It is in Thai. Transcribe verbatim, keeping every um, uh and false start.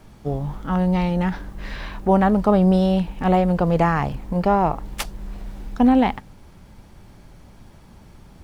โอ้เอายังไงนะโบนัสมันก็ไม่มีอะไรมันก็ไม่ได้มันก็ก็นั่นแหละ